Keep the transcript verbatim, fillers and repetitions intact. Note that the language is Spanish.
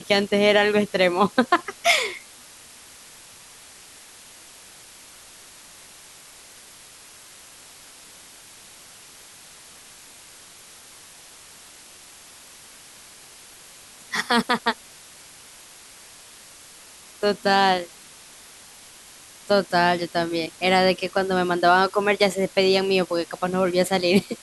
que antes era algo extremo. Total, total, yo también. Era de que cuando me mandaban a comer ya se despedían mío porque capaz no volvía a salir.